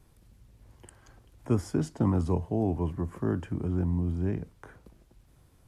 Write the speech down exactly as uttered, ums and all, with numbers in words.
The system as a whole was referred to as a mosaic.